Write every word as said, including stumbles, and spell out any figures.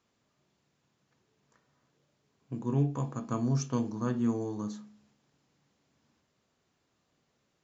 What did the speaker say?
группа потому что гладиолас